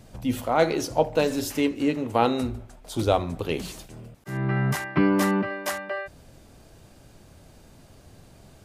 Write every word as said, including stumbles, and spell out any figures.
Die Frage ist, ob dein System irgendwann zusammenbricht.